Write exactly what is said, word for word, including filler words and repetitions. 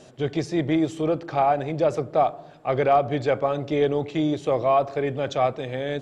जो किसी भी सूरत खाया नहीं जा सकता। अगर आप भी जापान की अनोखी सौगात खरीदना चाहते हैं